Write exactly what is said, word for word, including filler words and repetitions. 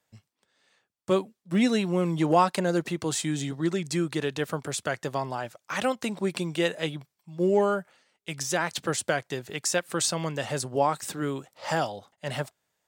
But really, when you walk in other people's shoes, you really do get a different perspective on life. I don't think we can get a more exact perspective except for someone that has walked through hell and have